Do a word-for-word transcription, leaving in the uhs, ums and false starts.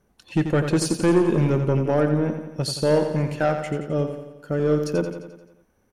He participated in the bombardment, assault and capture of Koyotep.